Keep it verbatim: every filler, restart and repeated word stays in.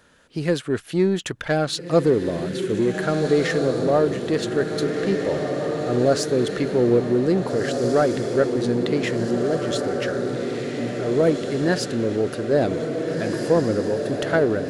He has refused to pass other laws for the accommodation of large districts of people, unless those people would relinquish the right of representation in the legislature, a right inestimable to them and formidable to tyrants.